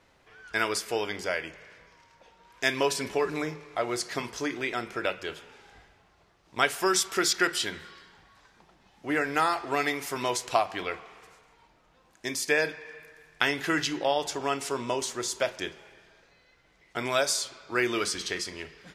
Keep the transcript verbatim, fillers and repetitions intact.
and I was full of anxiety. And most importantly, I was completely unproductive. My first prescription: we are not running for most popular. Instead, I encourage you all to run for most respected, unless Ray Lewis is chasing you.